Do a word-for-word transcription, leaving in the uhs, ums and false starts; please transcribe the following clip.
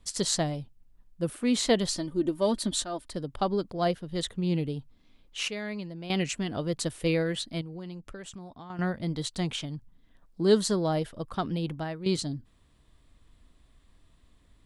is to say, the free citizen who devotes himself to the public life of his community, sharing in the management of its affairs and winning personal honor and distinction, lives a life accompanied by reason.